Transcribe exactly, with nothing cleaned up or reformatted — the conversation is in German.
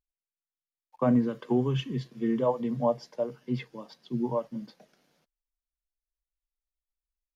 Organisatorisch ist Wildau dem Ortsteil Eichhorst zugeordnet.